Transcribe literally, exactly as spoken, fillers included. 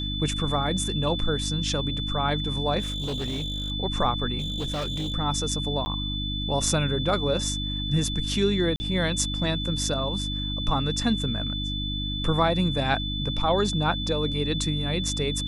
which provides that no person shall be deprived of life, liberty, or property without due process of law, while Senator Douglas and his peculiar adherents plant themselves upon the tenth Amendment, providing that the powers not delegated to the United States